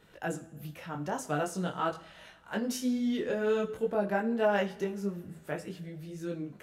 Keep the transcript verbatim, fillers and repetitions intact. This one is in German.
Also wie kam das? War das so eine Art Anti-Propaganda? Ich denke so, weiß ich, wie, wie so ein